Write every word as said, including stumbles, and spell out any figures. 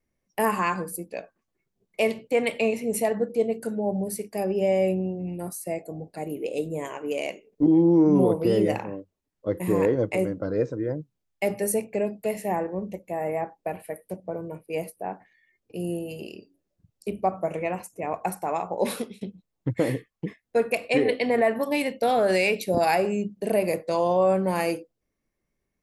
Ajá, justito. Él tiene, ese álbum tiene como música bien, no sé, como caribeña, bien Uh, ok, movida. ajá. Ok, Ajá. me, me en- parece bien. Entonces creo que ese álbum te quedaría perfecto para una fiesta y, y para perrear hasta, hasta abajo. Porque en, Sí, en el álbum hay de todo, de hecho, hay reggaetón, hay